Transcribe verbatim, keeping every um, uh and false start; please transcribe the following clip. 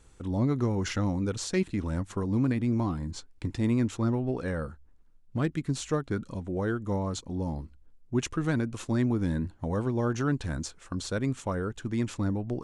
had long ago shown that a safety lamp for illuminating mines containing inflammable air might be constructed of wire gauze alone, which prevented the flame within, however large or intense, from setting fire to the inflammable